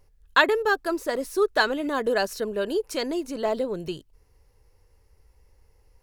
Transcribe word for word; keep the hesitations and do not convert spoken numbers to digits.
అడంబాక్కం సరస్సు తమిళనాడు రాష్ట్రంలోని చెన్నై జిల్లాలో ఉంది.